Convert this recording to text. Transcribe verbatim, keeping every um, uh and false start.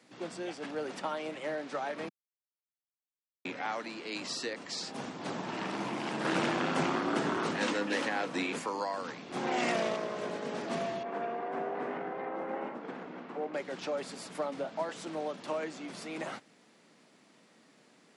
sequences and really tie in Aaron driving. The Audi A six. And then they have the Ferrari. We'll make our choices from the arsenal of toys you've seen.